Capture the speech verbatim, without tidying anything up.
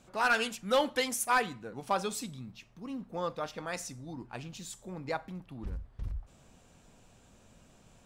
Claramente não tem saída. Vou fazer o seguinte, por enquanto eu acho que é mais seguro a gente esconder a pintura.